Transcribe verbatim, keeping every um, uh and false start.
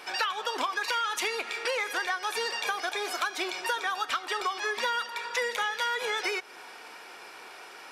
赵总统的杀气，灭子两个心，造得彼此寒气，怎料我唐九龙日压，只在那夜底。